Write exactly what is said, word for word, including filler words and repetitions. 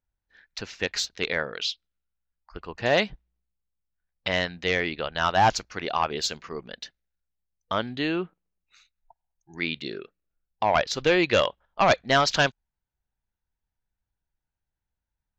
to fix the errors. Click OK. And there you go. Now that's a pretty obvious improvement. Undo, redo. All right, so there you go. All right, now it's time